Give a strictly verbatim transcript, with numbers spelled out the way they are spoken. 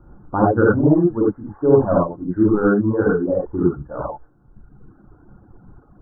By her hands, which she still held, he drew her nearer yet to himself.